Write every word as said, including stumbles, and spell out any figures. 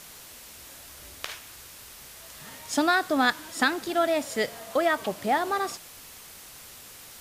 その後はさんキロレース親子ペアマラソン